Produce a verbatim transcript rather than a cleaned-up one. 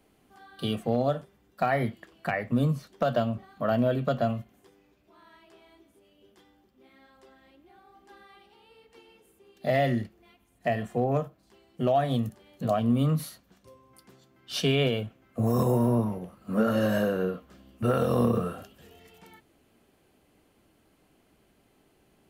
K for kite. Kite means पतंग, उड़ाने वाली पतंग. L. L for loin. Loin means share. Whoa, whoa, whoa.